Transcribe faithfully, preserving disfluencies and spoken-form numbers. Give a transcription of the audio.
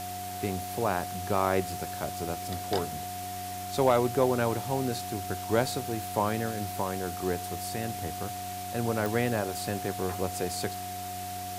being flat guides the cut, so that's important. So I would go and I would hone this to progressively finer and finer grits with sandpaper, and when I ran out of sandpaper, let's say six